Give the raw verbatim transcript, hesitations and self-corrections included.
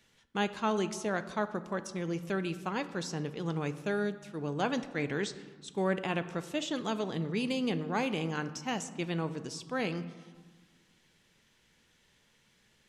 My colleague Sarah Karp reports nearly thirty-five percent of Illinois third through eleventh graders scored at a proficient level in reading and writing on tests given over the spring.